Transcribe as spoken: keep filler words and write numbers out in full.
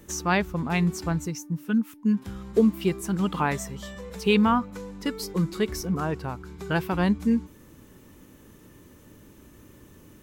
zwei vom einundzwanzigsten fünften um vierzehn Uhr dreißig. Thema: Tipps und Tricks im Alltag. Referenten